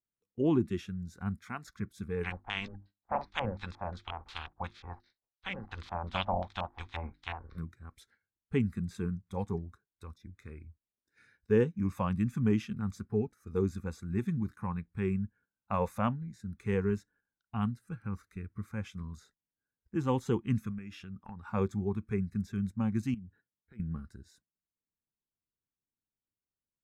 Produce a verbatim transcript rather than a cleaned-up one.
All editions and transcripts available from Pain Concern's website, which is pain concern dot org dot U K. No caps. pain concern dot org dot U K. There you'll find information and support for those of us living with chronic pain, our families and carers, and for healthcare professionals. There's also information on how to order Pain Concerns magazine, Pain Matters.